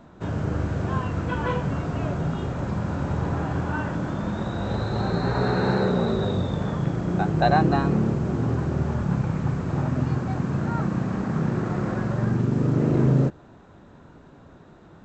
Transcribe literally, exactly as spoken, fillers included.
Tarandang.